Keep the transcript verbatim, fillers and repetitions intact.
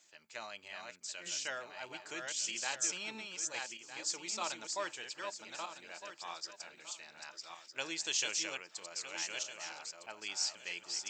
them killing him. Yeah, so sure, uh, we could see that scene. Like, that so we saw it in the portraits, but you have to pause it to understand that. But at least the show showed it to us. At least vaguely.